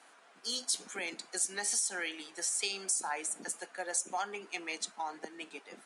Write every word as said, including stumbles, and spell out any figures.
Each print is necessarily the same size as the corresponding image on the negative.